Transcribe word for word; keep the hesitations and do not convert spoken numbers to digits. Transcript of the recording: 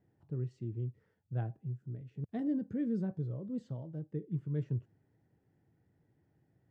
after receiving that information. And in the previous episode, we saw that the information